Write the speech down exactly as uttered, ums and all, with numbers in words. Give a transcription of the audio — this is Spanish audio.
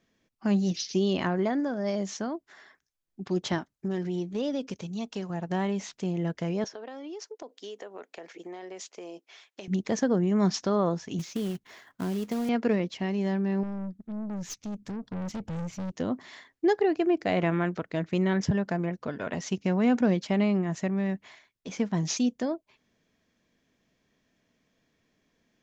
Oye, sí, hablando de eso, pucha, me olvidé de que tenía que guardar este lo que había sobrado y es un poquito porque al final este en mi casa comimos todos y sí, ahorita voy a aprovechar y darme un, un gustito con ese pancito. No creo que me caerá mal porque al final solo cambia el color, así que voy a aprovechar en hacerme ese pancito.